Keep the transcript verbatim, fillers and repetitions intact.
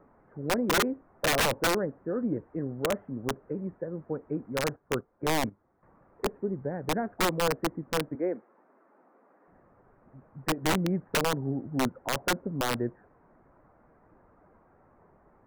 twenty-eighth, uh, they're ranked thirtieth in rushing with eighty-seven point eight yards per game. It's pretty bad. They're not scoring more than fifty points a game. They, they need someone who, who is offensive minded,